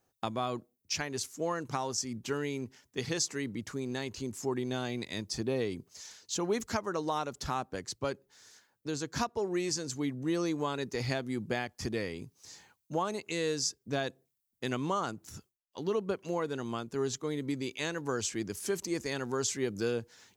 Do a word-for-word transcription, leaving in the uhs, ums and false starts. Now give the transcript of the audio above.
about China's foreign policy during the history between nineteen forty-nine and today. So we've covered a lot of topics, but there's a couple reasons we really wanted to have you back today. One is that in a month, a little bit more than a month, there is going to be the anniversary, the fiftieth anniversary of the